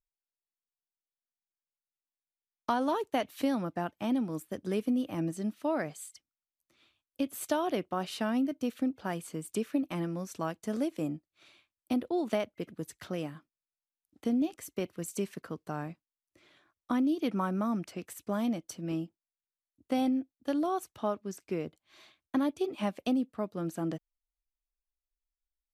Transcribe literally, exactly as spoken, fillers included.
I like that film about animals that live in the Amazon forest. It started by showing the different places different animals like to live in, and all that bit was clear. The next bit was difficult though. I needed my mum to explain it to me. Then the last part was good, and I didn't have any problems under